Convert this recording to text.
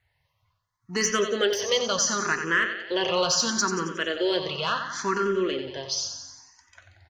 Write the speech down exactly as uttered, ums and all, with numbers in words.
Des del començament del seu regnat, les relacions amb l'emperador Adrià foren dolentes.